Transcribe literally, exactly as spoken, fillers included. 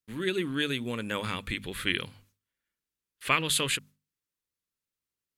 really, really want to know how people feel, follow social